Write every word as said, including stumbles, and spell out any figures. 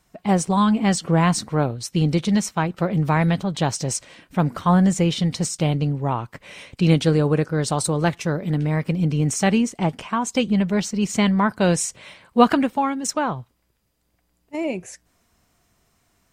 As long as grass grows, the Indigenous fight for environmental justice from colonization to Standing Rock. Dina Gilio Whitaker is also a lecturer in American Indian Studies at Cal State University, San Marcos. Welcome to Forum as well. Thanks.